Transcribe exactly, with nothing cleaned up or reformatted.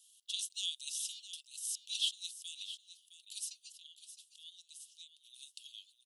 Just now they seemed especially funny, because he was almost falling asleep while he talked.